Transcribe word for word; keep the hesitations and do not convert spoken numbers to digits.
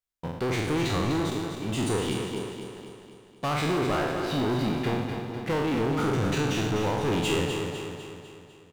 都是非常优秀的情趣作品。八十六版《西游记》中，赵丽蓉客串车迟国王慧决。